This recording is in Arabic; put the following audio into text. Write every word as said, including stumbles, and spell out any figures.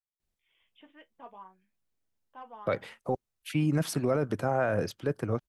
شوف طبعا. طيب، طبعا. هو في نفس الولد بتاع سبليت اللي هو